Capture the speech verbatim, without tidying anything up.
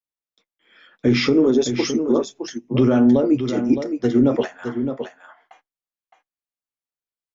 Això només és possible durant la mitjanit de lluna plena.